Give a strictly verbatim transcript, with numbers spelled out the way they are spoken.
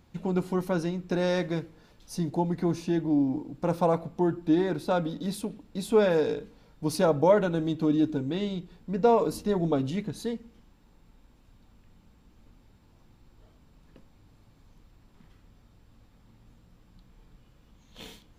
quando eu for fazer a entrega, assim, como que eu chego para falar com o porteiro, sabe? Isso, isso é... Você aborda na mentoria também? Me dá... Você tem alguma dica, sim?